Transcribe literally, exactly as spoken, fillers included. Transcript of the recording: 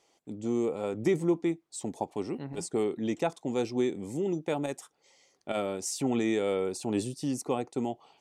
de euh, développer son propre jeu, mmh. parce que les cartes qu'on va jouer vont nous permettre, euh, si on les, euh, si on les utilise correctement,